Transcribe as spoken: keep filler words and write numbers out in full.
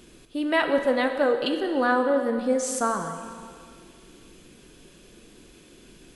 He met with an echo even louder than his sigh.